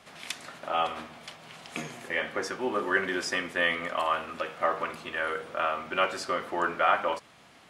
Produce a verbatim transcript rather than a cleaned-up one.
Um, again, quite simple, but we're going to do the same thing on like PowerPoint Keynote, um, but not just going forward and back, also